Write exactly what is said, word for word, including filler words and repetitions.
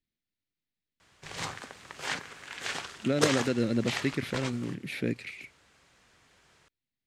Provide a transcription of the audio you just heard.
لا لا لا، ده, ده انا بفتكر فعلا، مش فاكر.